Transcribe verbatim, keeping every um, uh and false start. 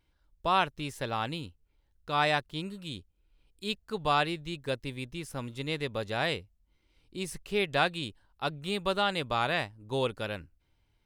भारती सलानी kayaking गी इक बारी दी गतिविधि समझने दे बजाए इस खेढा गी अग्गें बधाने बारै गौर करन।